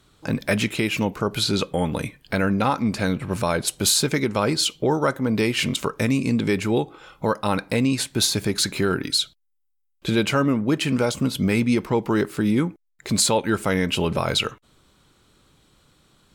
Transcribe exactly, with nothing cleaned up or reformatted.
and educational purposes only, and are not intended to provide specific advice or recommendations for any individual or on any specific securities. To determine which investments may be appropriate for you, consult your financial advisor.